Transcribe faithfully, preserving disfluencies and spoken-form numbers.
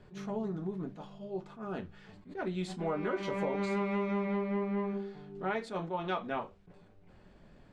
controlling the movement the whole time. You got to use more inertia, folks. Right? So I'm going up. Now,